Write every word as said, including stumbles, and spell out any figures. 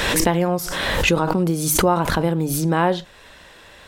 expérience, je raconte des histoires à travers mes images.